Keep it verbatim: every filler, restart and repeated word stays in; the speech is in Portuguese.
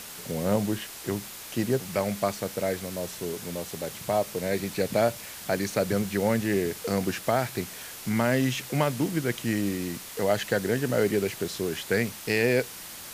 com ambos. Eu queria dar um passo atrás no nosso, no nosso bate-papo, né? A gente já está ali sabendo de onde ambos partem, mas uma dúvida que eu acho que a grande maioria das pessoas tem é